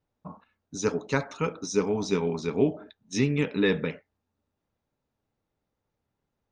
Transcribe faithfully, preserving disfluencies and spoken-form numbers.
zéro quatre zéro zéro zéro Digne-les-Bains